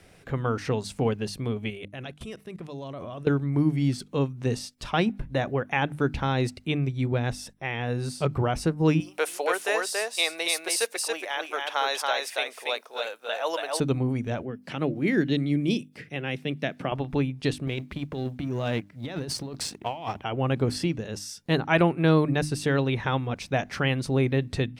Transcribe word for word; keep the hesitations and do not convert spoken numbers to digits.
commercials for this movie, and I can't think of a lot of other movies of this type that were advertised in the U S as aggressively. Before, Before this, this, and they and specifically, they specifically advertised, advertised, I think, I think like, like the, the, the elements the, of the movie that were kind of weird and unique, and I think that probably just made people be like, yeah, this looks odd, I want to go see this. And I don't know necessarily how much that translated to